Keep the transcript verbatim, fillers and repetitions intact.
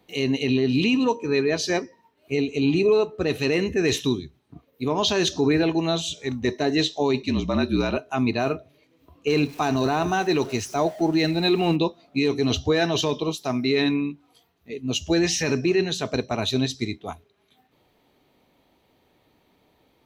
en el, el libro que debería ser el, el libro preferente de estudio. Y vamos a descubrir algunos detalles hoy que nos van a ayudar a mirar el panorama de lo que está ocurriendo en el mundo y de lo que nos puede a nosotros también, eh, nos puede servir en nuestra preparación espiritual.